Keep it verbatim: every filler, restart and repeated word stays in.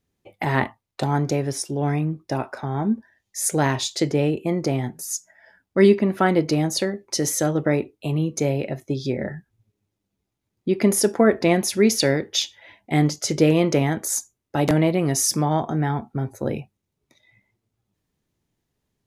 at dawndavisloring.com slash today in dance, where you can find a dancer to celebrate any day of the year. You can support dance research and Today in Dance by donating a small amount monthly.